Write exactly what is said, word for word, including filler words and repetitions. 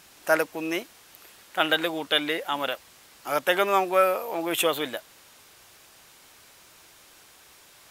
തലക്കുന്നി, തണ്ടല്, കൂട്ടല്, അമരം. അകത്തേക്കൊന്നും നമുക്ക് നമുക്ക് വിശ്വാസമില്ല.